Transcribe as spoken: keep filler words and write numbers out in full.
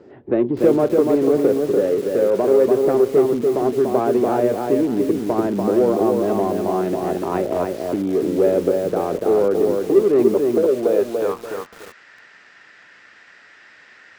Thank you so much for being with us today. So, by the way, this conversation is sponsored by the I F C, and you can find more on them online at I F C web dot org, including the full list of